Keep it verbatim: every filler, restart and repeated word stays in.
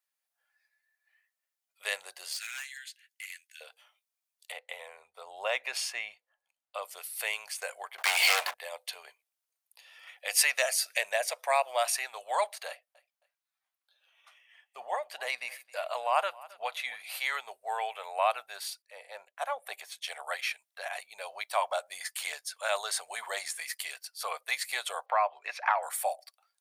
than the desires and the a- and the legacy of the things that were to be handed down to him. And see, that's and that's a problem I see in the world today. The world today, the, a lot of what you hear in the world, and a lot of this, and I don't think it's a generation. That, you know, we talk about these kids. Well, listen, we raised these kids, so if these kids are a problem, it's our fault.